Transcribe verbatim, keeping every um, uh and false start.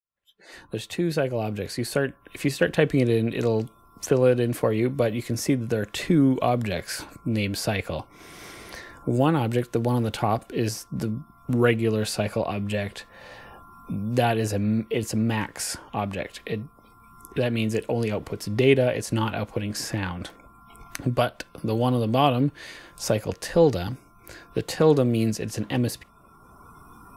There's two cycle objects. You start if you start typing it in, it'll fill it in for you, but you can see that there are two objects named cycle. One object, the one on the top, is the regular cycle object. That is a it's a max object. It that means it only outputs data. It's not outputting sound. But the one on the bottom, cycle tilde, the tilde means it's an M S P